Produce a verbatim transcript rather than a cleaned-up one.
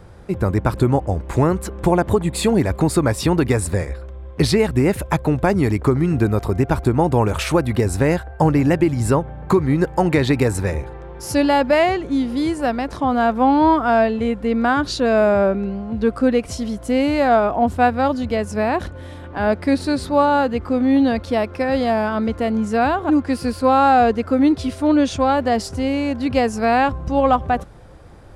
est un département en pointe pour la production et la consommation de gaz vert. G R D F accompagne les communes de notre département dans leur choix du gaz vert en les labellisant « Communes engagées gaz vert ». Ce label, il vise à mettre en avant euh, les démarches euh, de collectivités euh, en faveur du gaz vert, euh, que ce soit des communes qui accueillent euh, un méthaniseur ou que ce soit euh, des communes qui font le choix d'acheter du gaz vert pour leur patrimoine.